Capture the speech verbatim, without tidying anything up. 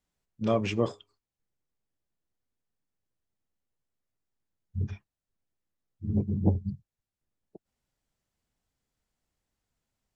لا مش باخد.